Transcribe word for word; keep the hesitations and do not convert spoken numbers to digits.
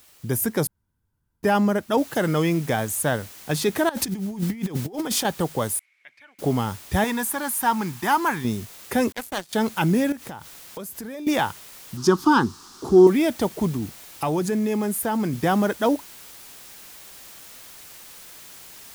da suka damar ɗaukar nauyin gasar. A shekara ta dubu biyu da goma sha takwas kuma ta yi nasarar samun damar ne kan ƙasashen Amerika, Australia, Japan, Koriya ta Kudu a wajen neman samun damar ɗaukar